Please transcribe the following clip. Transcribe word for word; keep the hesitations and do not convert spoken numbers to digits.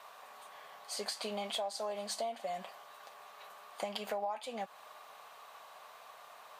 sixteen inch oscillating stand fan. Thank you for watching.